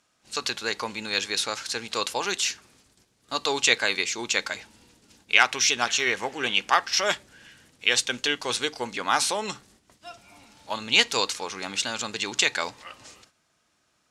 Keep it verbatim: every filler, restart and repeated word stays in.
Co ty tutaj kombinujesz, Wiesław? Chcesz mi to otworzyć? No to uciekaj, Wiesiu, uciekaj. Ja tu się na ciebie w ogóle nie patrzę. Jestem tylko zwykłą biomasą. On mnie to otworzył, ja myślałem, że on będzie uciekał.